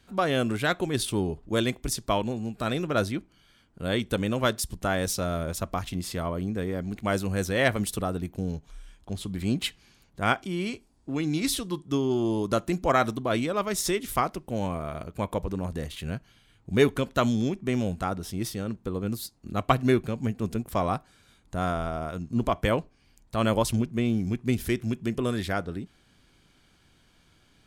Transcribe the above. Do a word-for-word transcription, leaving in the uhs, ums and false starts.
Baiano já começou, o elenco principal não, não tá nem no Brasil, né? E também não vai disputar essa, essa parte inicial ainda, é muito mais um reserva misturado ali com, com sub vinte, tá? E o início do, do, da temporada do Bahia, ela vai ser de fato com a, com a Copa do Nordeste, né? O meio campo tá muito bem montado, assim, esse ano, pelo menos na parte do meio campo, a gente não tem o que falar, tá no papel, tá um negócio muito bem, muito bem feito, muito bem planejado ali.